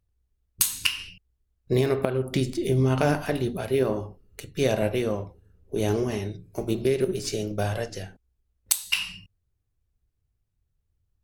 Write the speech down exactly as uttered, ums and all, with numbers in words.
Nino palo tich I maka alip ariyo ki piero ariyo wi ang'wen obibedo I chieng' baraja.